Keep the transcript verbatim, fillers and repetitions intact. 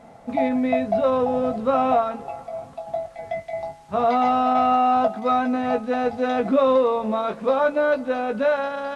Kimi zodvan Akvane dede kom, akvane dede